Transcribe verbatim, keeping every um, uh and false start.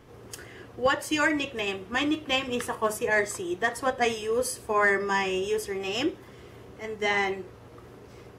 What's your nickname? My nickname is ako si R C. That's what I use for my username. And then,